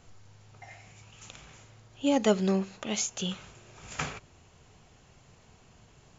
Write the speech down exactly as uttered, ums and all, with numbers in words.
я давно прости